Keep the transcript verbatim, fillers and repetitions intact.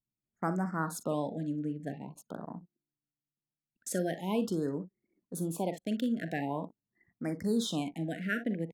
from the hospital when you leave the hospital. So what I do is instead of thinking about my patient and what happened with